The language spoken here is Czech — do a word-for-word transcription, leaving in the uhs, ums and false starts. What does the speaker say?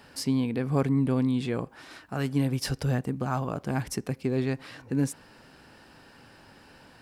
si někde v Horní Dolní, že jo. A lidi neví, co to je, ty bláho, a to já chci taky, takže ten